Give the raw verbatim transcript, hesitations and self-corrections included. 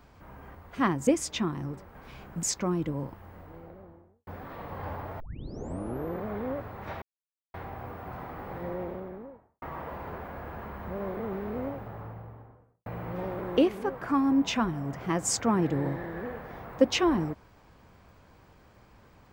Has this child stridor? If a calm child has stridor, the child